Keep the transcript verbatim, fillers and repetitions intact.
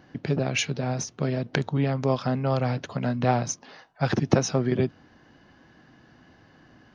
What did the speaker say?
پدر شده است باید بگویم واقعا ناراحت کننده است وقتی تصاویر